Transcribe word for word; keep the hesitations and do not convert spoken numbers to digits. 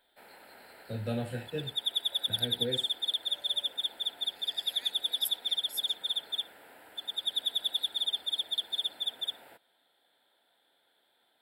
طب ده انا فرحت له، ده حاجه كويسه.